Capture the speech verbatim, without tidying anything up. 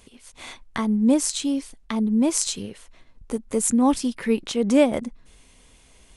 and mischief and mischief that this naughty creature did.